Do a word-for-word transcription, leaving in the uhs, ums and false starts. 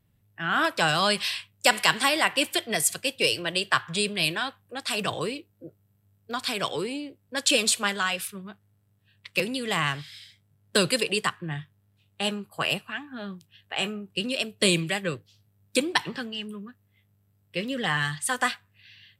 Đó, trời ơi, Trâm cảm thấy là cái fitness và cái chuyện mà đi tập gym này nó nó thay đổi nó thay đổi nó change my life luôn á. Kiểu như là từ cái việc đi tập nè, em khỏe khoắn hơn và em kiểu như em tìm ra được chính bản thân em luôn á. Kiểu như là sao ta,